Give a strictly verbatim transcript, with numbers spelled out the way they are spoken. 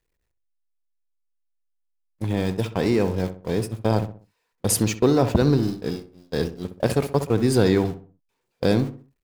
هي دي حقيقة وهي كويسة فعلا، بس مش كل أفلام ال- ال- اللي في آخر فترة دي زيهم، فاهم؟